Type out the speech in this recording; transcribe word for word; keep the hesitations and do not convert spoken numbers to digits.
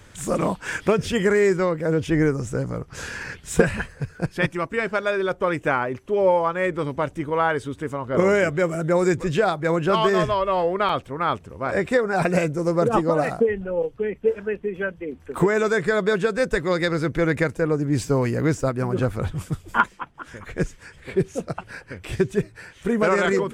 No, non ci credo, non ci credo Stefano. Se... Senti, ma prima di parlare dell'attualità, il tuo aneddoto particolare su Stefano Carotti. Eh, abbiamo, abbiamo detto già, abbiamo già no, detto. No, no, no, un altro, un altro, vai. E che è un aneddoto particolare? No, quello, quello che avete già detto. Quello del che abbiamo già detto è quello che hai preso il pieno del cartello di Pistoia. Questo l'abbiamo già fatto. Questa, questa, che ti, prima, di arri-